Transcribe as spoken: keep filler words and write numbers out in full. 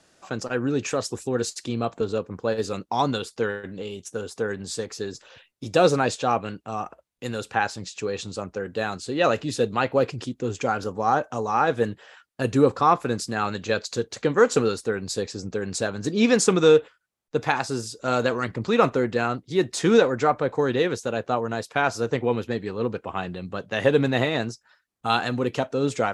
offense, I really trust LaFleur to scheme up those open plays on, on those third and eights, those third and sixes. He does a nice job in, uh, in those passing situations on third down. So yeah, like you said, Mike White can keep those drives alive, alive and I do have confidence now in the Jets to, to convert some of those third and sixes and third and sevens. And even some of the, the passes uh, that were incomplete on third down, he had two that were dropped by Corey Davis that I thought were nice passes. I think one was maybe a little bit behind him, but that hit him in the hands uh, and would have kept those drives